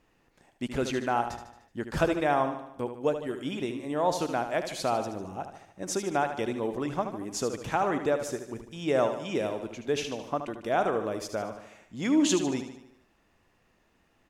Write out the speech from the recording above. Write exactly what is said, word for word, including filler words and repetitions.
because you're not, you're cutting down the, what you're eating, and you're also not exercising a lot, and so you're not getting overly hungry. And so the calorie deficit with E L E L, the traditional hunter-gatherer lifestyle, usually